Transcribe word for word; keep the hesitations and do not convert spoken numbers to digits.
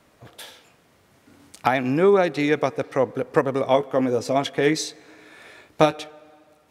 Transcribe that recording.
I have no idea about the prob probable outcome of the Assange case, but